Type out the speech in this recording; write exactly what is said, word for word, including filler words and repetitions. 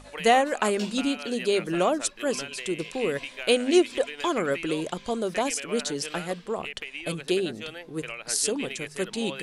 There I immediately gave large presents to the poor, and lived honorably upon the vast riches I had brought and gained with so much of fatigue.